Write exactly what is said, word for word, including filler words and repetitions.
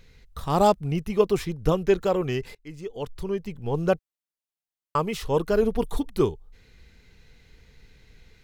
খারাপ নীতিগত সিদ্ধান্তের কারণে এই যে অর্থনৈতিক মন্দাটা, আমি সরকারের ওপর ক্ষুব্ধ।